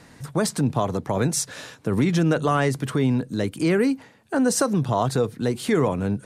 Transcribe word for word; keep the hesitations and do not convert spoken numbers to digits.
western part of the province, the region that lies between Lake Erie and the southern part of Lake Huron and